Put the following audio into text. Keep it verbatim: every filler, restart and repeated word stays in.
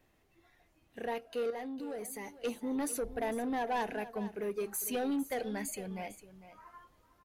Raquel Andueza es una soprano navarra con proyección internacional.